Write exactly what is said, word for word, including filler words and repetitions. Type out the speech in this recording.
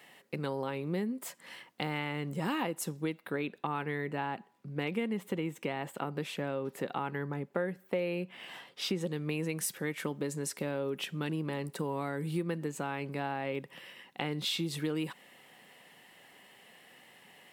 in alignment. And yeah, it's with great honor that Megan is today's guest on the show to honor my birthday. She's an amazing spiritual business coach, money mentor, human design guide, and she's really